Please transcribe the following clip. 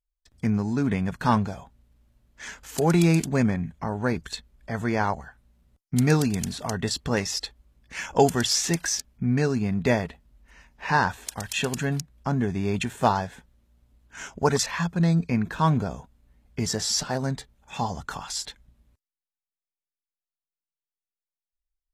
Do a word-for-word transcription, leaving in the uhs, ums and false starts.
in the looting of Congo. forty-eight women are raped every hour. Millions are displaced. Over six million dead. Half are children under the age of five. What is happening in Congo is a silent Holocaust.